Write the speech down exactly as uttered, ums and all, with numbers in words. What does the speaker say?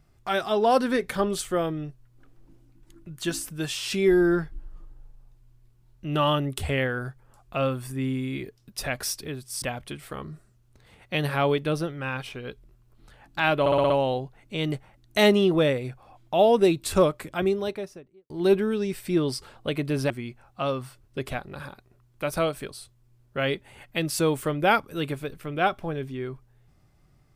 I, a lot of it comes from just the sheer non-care of the text it's adapted from, and how it doesn't match it at all in any way. All they took, I mean, like I said, it literally feels like a disaster of The Cat in the Hat. That's how it feels, right? And so from that, like if it, from that point of view,